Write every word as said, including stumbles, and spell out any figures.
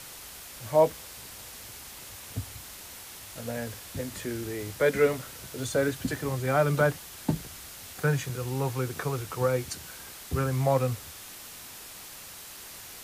hob, and then into the bedroom. As I say, this particular one's the island bed. Furnishings are lovely, the colours are great, really modern.